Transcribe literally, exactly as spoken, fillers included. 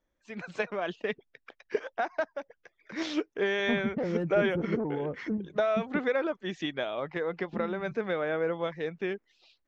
Si no se vale. Eh, no, Vete yo- su robot. no, prefiero la piscina, aunque, aunque probablemente me vaya a ver más gente.